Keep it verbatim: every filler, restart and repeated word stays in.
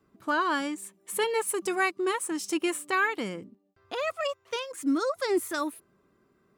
Plies, send us a direct message to get started. Everything's moving so fast.